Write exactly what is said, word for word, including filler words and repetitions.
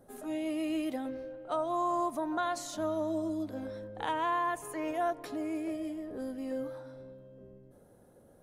Freedom over my shoulder, I see a clear view.